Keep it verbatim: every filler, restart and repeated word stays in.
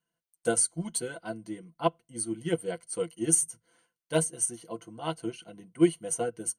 Das Gute an dem Abisolierwerkzeug ist, dass es sich automatisch an den Durchmesser des